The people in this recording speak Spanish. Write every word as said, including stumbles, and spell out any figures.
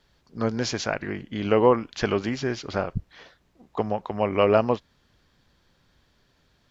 no es necesario. Y, y luego se los dices, o sea, como, como lo hablamos.